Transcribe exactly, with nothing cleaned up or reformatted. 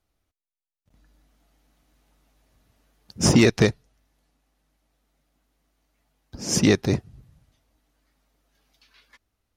siete, siete.